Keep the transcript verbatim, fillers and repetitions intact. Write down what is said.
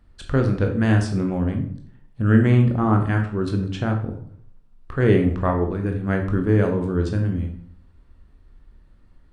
was present at Mass in the morning, and remained on afterwards in the chapel, praying probably that he might prevail over his enemy.